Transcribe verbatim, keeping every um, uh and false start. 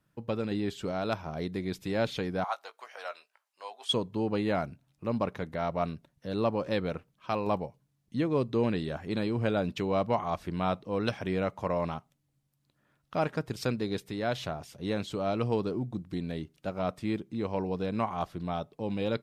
u badanayay su'aalaha ay dhageystayaasha idaacadda ku xiran noogu soo duubayaan lambarka gaaban ee labo eber hal labo iyagoo doonaya inay u helaan jawaabo caafimaad oo la xiriira corona. qaar ka tirsan dhageystayaashaas ayaan su'aalahooda u gudbinay dhaqaatiir iyo howlwadeenno caafimaad oo meelo